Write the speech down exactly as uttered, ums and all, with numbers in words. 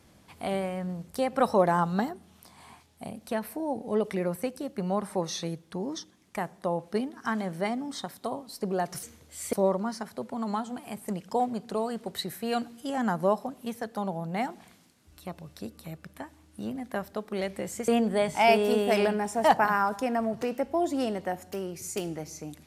Ε, και προχωράμε ε, και αφού ολοκληρωθεί και η επιμόρφωσή τους, κατόπιν ανεβαίνουν σε αυτό, στην πλατφόρμα, σε αυτό που ονομάζουμε Εθνικό Μητρό Υποψηφίων ή Αναδόχων Ήθετων Γονέων, και από εκεί και έπειτα γίνεται αυτό που λέτε εσείς, σύνδεση. Εκεί θέλω να σας πάω και να μου πείτε πώς γίνεται αυτή η σύνδεση.